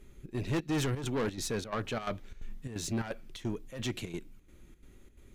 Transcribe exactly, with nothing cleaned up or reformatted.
and his, these are his words, he says, our job is not to educate